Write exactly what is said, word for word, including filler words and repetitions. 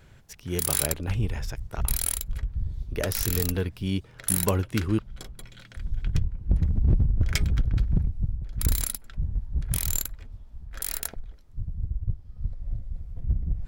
اس کیے بغیر نہیں رہ سکتا۔ گیس سلنڈر کی بڑھتی ہوئی